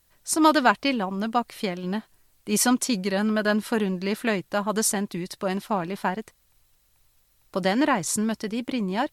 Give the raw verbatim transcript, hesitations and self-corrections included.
som hadde vært i landet bak fjellene, de som tiggeren med den forunderlige fløyta hadde sendt ut på en farlig ferd. På den reisen møtte de Brynjar,